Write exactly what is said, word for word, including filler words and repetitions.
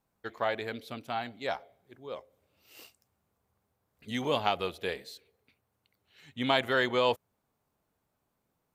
Your cry to him sometime? Yeah, it will. You will have those days. You might very well